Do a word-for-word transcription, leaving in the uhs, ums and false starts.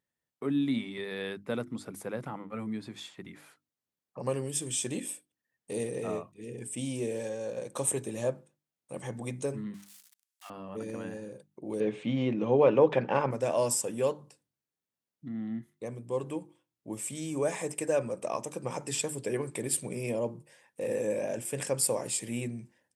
قول لي ثلاث مسلسلات عملهم يوسف الشريف. عمرو يوسف الشريف. آه، اه. آه، في آه، كفرة الإرهاب. أنا بحبه جدا. امم. اه انا كمان. آه، وفي اللي هو اللي هو كان أعمى ده اه الصياد. امم. جامد برضو. وفي واحد كده ما- أعتقد ما حدش شافه تقريبا، كان اسمه إيه يا رب؟ آه، ألفين وخمسة وعشرين.